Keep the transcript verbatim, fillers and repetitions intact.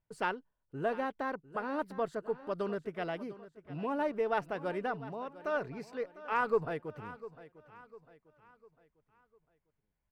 साल लगातार पाँच वर्षको पदोन्नतिका लागि मलाई व्यवस्था गरिँदा म त रिसले आगो भएको थिएँ।